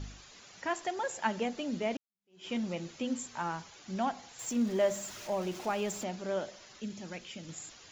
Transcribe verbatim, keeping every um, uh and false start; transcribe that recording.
Customers are getting very impatient when things are not seamless or require several interactions.